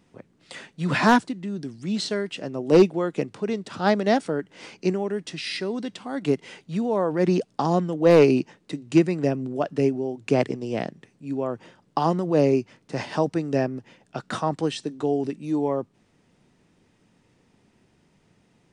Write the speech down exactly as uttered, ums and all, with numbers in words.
You have to do the research and the legwork and put in time and effort in order to show the target you are already on the way to giving them what they will get in the end. You are on the way to helping them accomplish the goal that you are